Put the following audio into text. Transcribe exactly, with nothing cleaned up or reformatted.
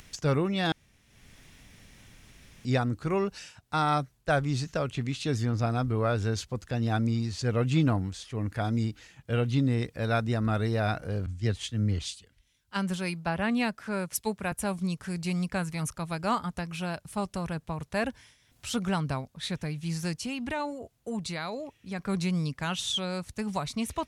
z Torunia, Jan Król, a ta wizyta oczywiście związana była ze spotkaniami z rodziną, z członkami rodziny Radia Maryja w Wiecznym Mieście. Andrzej Baraniak, współpracownik Dziennika Związkowego, a także fotoreporter, przyglądał się tej wizycie i brał udział jako dziennikarz w tych właśnie spotkaniach.